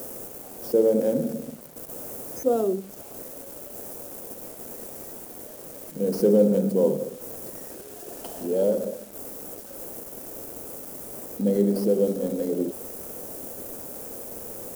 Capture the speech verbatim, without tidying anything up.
seven and? twelve. Yeah, seven and twelve. Yeah. Negative seven and negative